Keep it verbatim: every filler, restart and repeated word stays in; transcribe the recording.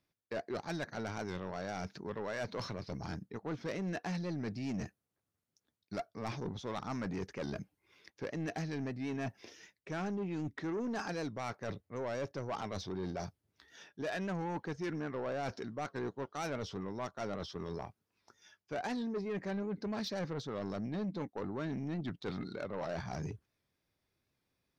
يعلق على هذه الروايات وروايات أخرى طبعا، يقول فإن أهل المدينة، لا لاحظوا بصورة عامة دي يتكلم، فإن أهل المدينة كانوا ينكرون على الباقر روايته عن رسول الله، لأنه كثير من روايات الباقر يقول قال رسول الله قال رسول الله، فأهل المدينة كانوا يقولون أنتم ما شايف رسول الله، منين تنقل، وين منين جبت الرواية هذه؟